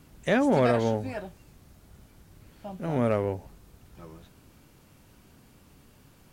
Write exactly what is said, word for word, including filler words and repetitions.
É ou era bom? Então, não era bom.